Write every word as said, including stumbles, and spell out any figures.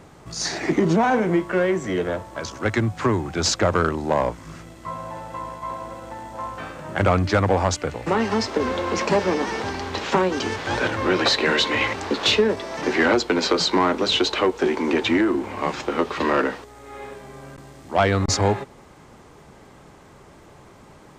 You're driving me crazy, you know. As Rick and Prue discover love. And on General Hospital. My husband is clever enough to find you. That really scares me. It should. If your husband is so smart, let's just hope that he can get you off the hook for murder. Ryan's hope